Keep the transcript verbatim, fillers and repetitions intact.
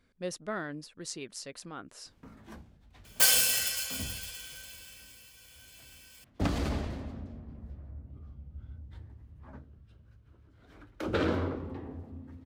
Miss Burns received six months.